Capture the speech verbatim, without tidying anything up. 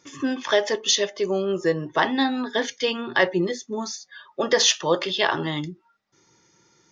Freizeitbeschäftigungen sind Wandern, Rafting, Alpinismus und das sportliche Angeln.